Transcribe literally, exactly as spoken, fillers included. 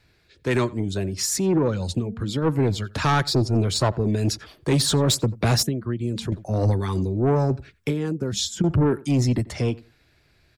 They don't use any seed oils, no preservatives or toxins in their supplements. They source the best ingredients from all around the world, and they're super easy to take.